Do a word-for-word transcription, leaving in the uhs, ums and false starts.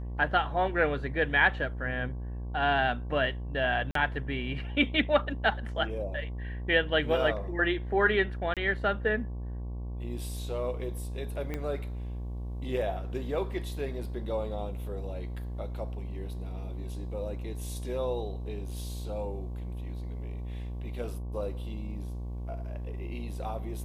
I thought Holmgren was a good matchup for him, uh, but uh, not to be. He went nuts last yeah. night. He had like what, no. like forty, forty and twenty or something. He's so it's it's. I mean, like, yeah, the Jokic thing has been going on for like a couple years now, obviously, but like it still is so confusing to me because like he's uh, he's obviously